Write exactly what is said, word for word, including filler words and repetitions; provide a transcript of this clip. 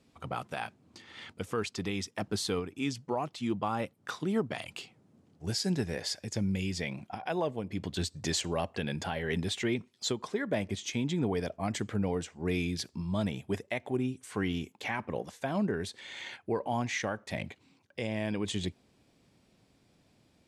Talk about that. But first, today's episode is brought to you by ClearBank. Listen to this. It's amazing. I love when people just disrupt an entire industry. So ClearBank is changing the way that entrepreneurs raise money with equity-free capital. The founders were on Shark Tank, and which is a